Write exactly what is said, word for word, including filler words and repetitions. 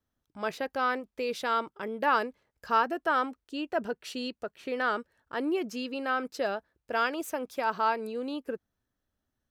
मशकान्, तेषाम् अण्डान् खादतां कीटभक्षि पक्षिणाम्, अन्यजीविनां च प्राणिसङ्ख्याः न्यूनीकृताः।